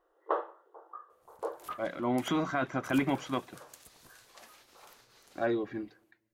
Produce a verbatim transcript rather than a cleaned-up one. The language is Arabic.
لو مبسوط هتخليك مبسوط اكتر. ايوه فهمت.